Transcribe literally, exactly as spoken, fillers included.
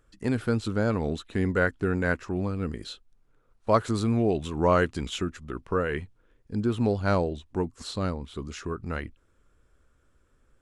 inoffensive animals came back their natural enemies. Foxes and wolves arrived in search of their prey, and dismal howls broke the silence of the short night.